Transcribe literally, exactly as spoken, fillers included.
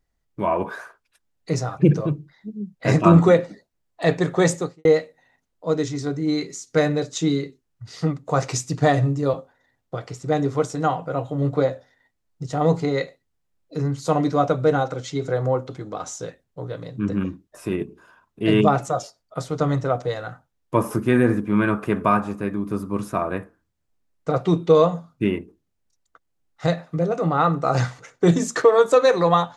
Wow. Esatto. È E tanto. dunque è per questo che ho deciso di spenderci qualche stipendio, qualche stipendio forse no, però comunque diciamo che eh, sono abituato a ben altre cifre molto più basse, ovviamente, Mhm, sì. e E valsa ass- assolutamente la pena. posso chiederti più o meno che budget hai dovuto sborsare? Tra tutto? Sì. Eh, bella domanda, preferisco non saperlo, ma